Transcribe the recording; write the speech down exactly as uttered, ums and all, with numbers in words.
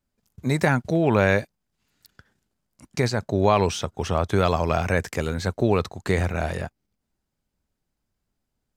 niitähän kuulee kesäkuun alussa, kun saa työlaulaja retkellä, niin sä kuulet, kun kehrää ja